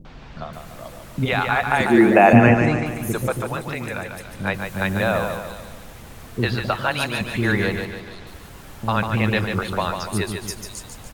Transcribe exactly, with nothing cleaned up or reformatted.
Yeah, I, I agree with that, and I think, the, but the one thing that I, I, I know is that the honeymoon period on pandemic response is